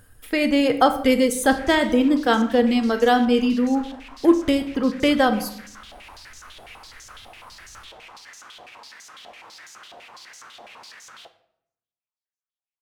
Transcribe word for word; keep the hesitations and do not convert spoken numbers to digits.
फे दे हफ्ते दे सत्तै दिन कम्म करने मगरा मेरी रूह् हुट्टे त्रुट्टे दा